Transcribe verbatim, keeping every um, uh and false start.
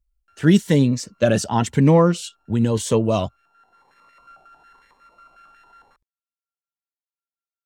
Three things that as entrepreneurs, we know so well.